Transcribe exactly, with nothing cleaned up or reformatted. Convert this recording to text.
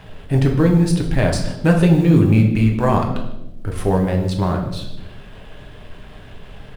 And to bring this to pass, nothing new need be brought before men's minds.